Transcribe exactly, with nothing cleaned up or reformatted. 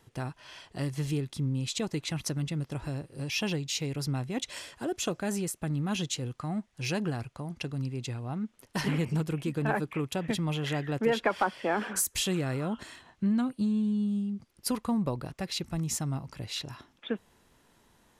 w Wielkim Mieście. O tej książce będziemy trochę szerzej dzisiaj rozmawiać, ale przy okazji jest pani marzycielką, żeglarką, czego nie wiedziałam. Jedno drugiego tak. nie wyklucza. Być może żagle też pasja. sprzyjają. No i córką Boga, tak się pani sama określa.